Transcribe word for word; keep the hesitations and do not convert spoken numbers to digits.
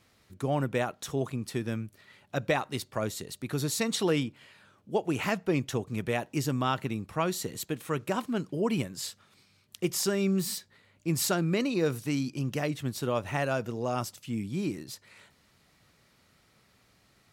gone about talking to them about this process? Because essentially what we have been talking about is a marketing process, but for a government audience, it seems in so many of the engagements that I've had over the last few years,